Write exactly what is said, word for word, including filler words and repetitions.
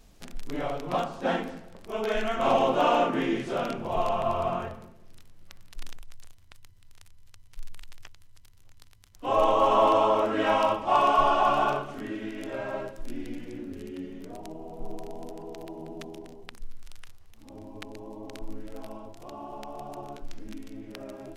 We are the Mustangs, the winner and all the reason why. Gloria Patri et Filio. Gloria Patri et